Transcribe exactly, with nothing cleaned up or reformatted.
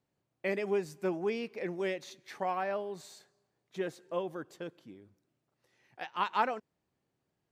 And it was the week in which trials just overtook you. I, I don't